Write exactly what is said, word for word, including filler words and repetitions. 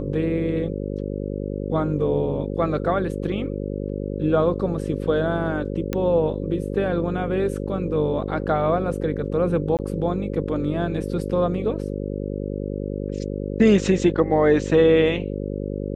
de cuando, cuando acaba el stream, lo hago como si fuera tipo, ¿viste alguna vez cuando acababan las caricaturas de Bugs Bunny que ponían "esto es todo, amigos"? Sí, sí, sí, como ese,